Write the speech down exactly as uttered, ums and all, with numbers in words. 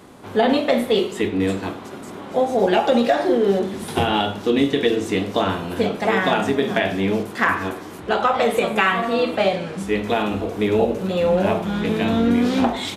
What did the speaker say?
แล้วนี่เป็นสิบสิบนิ้วครับโอ้โหแล้วตัวนี้ก็คืออ่าตัวนี้จะเป็นเสียงกลางนะครับเสียงกลางกลางที่เป็นแปดนิ้วค่ะครับแล้วก็เป็นเสียงกลางที่เป็นเสียงกลางหกนิ้วหกนิ้วครับเสียงกลางหกนิ้ว